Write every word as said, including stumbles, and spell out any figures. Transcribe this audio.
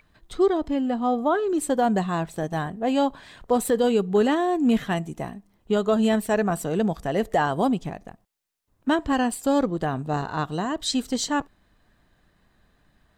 تو را پله ها وای می‌ایستادن به حرف زدن و یا با صدای بلند می‌خندیدن یا گاهی هم سر مسائل مختلف دعوا می‌کردن. من پرستار بودم و اغلب شیفت شب